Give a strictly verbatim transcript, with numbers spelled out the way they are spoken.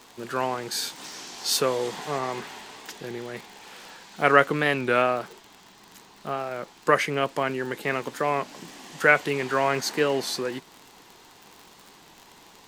the drawings. So um, anyway, I'd recommend uh, uh, brushing up on your mechanical draw drafting and drawing skills so that you